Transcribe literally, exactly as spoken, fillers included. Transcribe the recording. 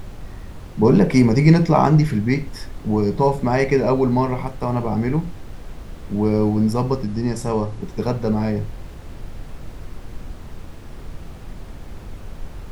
بقول لك ايه، ما تيجي نطلع عندي في البيت وتقف معايا كده اول مرة حتى وانا بعمله و... ونظبط الدنيا سوا وتتغدى معايا.